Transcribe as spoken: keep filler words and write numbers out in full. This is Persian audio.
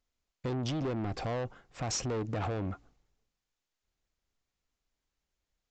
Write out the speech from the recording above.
انجیل متی فصل دهم.